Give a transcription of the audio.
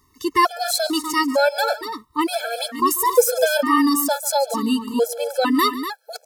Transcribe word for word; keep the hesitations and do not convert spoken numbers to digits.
किताबको समीक्षा गर्न अनि हामी कसरी सुधार गर्न सक्छौं भनी खोजबिन गर्न